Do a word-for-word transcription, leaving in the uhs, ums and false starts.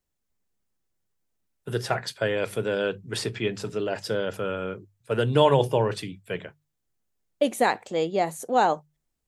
for the taxpayer, for the recipient of the letter, for for the non-authority figure. Exactly, yes. Well,